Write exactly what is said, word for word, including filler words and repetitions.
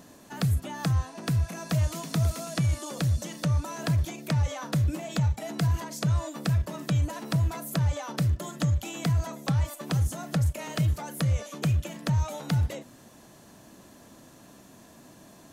Cabelo colorido, de tomara que caia. Meia preta rastão, pra combinar com uma saia. Tudo que ela faz, as outras querem fazer. E que tal uma bebê?